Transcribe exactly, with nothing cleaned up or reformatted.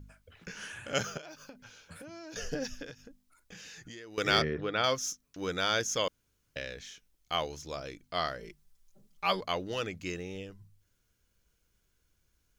Yeah, when yeah. I when I was when I saw Ash, I was like, all right, I I want to get in,